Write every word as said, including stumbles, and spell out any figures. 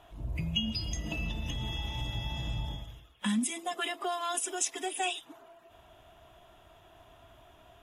安全なご旅行をお過ごしください。